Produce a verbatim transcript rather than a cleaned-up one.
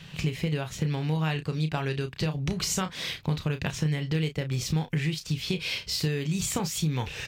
Les faits de harcèlement moral commis par le docteur Bouxin contre le personnel de l'établissement justifiaient ce licenciement.